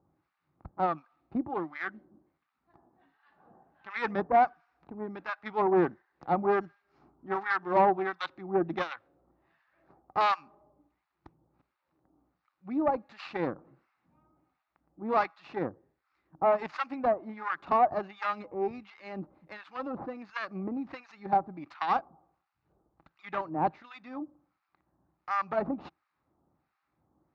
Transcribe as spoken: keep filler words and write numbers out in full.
Um, people are weird. Can we admit that? Can we admit that? People are weird. I'm weird. You're weird. We're all weird. Let's be weird together. Um, we like to share. We like to share. Uh, it's something that you are taught as a young age, and, and it's one of those things that many things that you have to be taught, you don't naturally do. Um, but I think